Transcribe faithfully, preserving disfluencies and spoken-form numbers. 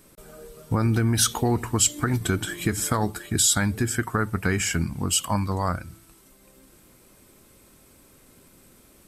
When the misquote was printed, he felt his scientific reputation was on the line.